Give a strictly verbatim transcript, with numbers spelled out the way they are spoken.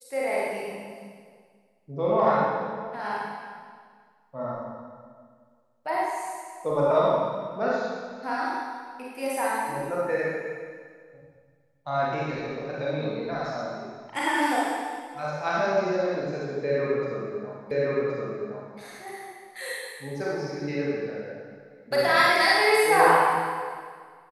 सोचते रहती हूँ। दोनों हाथ में? हाँ। हाँ। बस। तो बताओ। बस? हाँ, इतनी आसान थी। मतलब तेरे हाँ ठीक है, तो तो खत्म ही होगी ना, आसान थी। आस, आसान चीजें मैं तुझसे छो- तेरे ऊपर छोड़ देता हूँ, तेरे ऊपर छोड़ देता हूँ। मुझसे मुश्किल चीजें पूछा कर। ठीक बता है। देना फिर इसका। तो